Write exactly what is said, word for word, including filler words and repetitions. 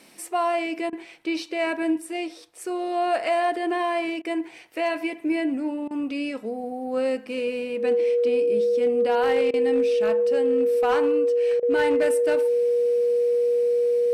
Zweigen, die sterbend sich zur Erde neigen. Wer wird mir nun die Ruhe geben, die ich in deinem Schatten fand, mein bester Freund?